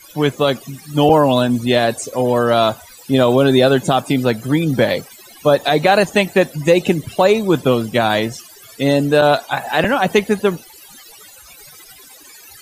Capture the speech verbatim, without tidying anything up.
with like New Orleans yet, or uh, you know, one of the other top teams like Green Bay. But I got to think that they can play with those guys, and uh, I, I don't know. I think that the